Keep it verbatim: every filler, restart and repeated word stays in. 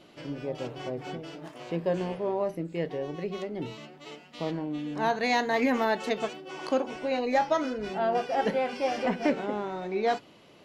Chekano kwa wasimpiata, ubrehi banyam. Kono Adriana llama chepa korku yang liapan. Ah, Adriana. Ah, liap